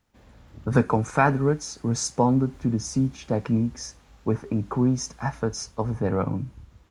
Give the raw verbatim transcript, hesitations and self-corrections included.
The Confederates responded to the siege techniques with increased efforts of their own.